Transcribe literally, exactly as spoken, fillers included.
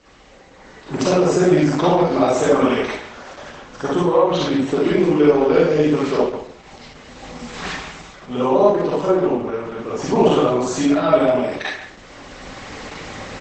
מצד הזה לזכור את מעשה עמלק. כתוב ברב שמצטווינו לעורר את נפשו. לעורר בתוכנו, בציבור שלנו, שנאה לעמלק.